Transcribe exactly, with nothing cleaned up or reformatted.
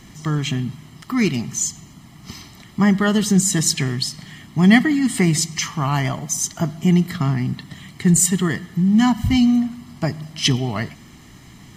Version. Greetings. My brothers and sisters, whenever you face trials of any kind, consider it nothing but joy.